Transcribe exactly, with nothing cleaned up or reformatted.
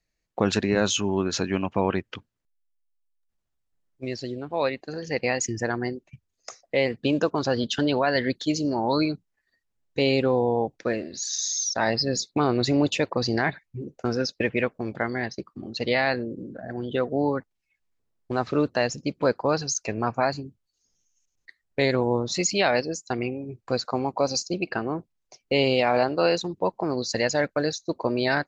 ¿Cuál sería su desayuno favorito? Mi desayuno favorito es el cereal, sinceramente. El pinto con salchichón igual, es riquísimo, obvio, pero pues a veces, bueno, no soy mucho de cocinar, entonces prefiero comprarme así como un cereal, un yogur, una fruta, ese tipo de cosas, que es más fácil. Pero sí, sí, a veces también pues como cosas típicas, ¿no? Eh, hablando de eso un poco, me gustaría saber cuál es tu comida